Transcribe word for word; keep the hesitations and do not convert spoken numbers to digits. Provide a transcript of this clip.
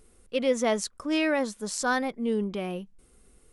It is as clear as the sun at noonday.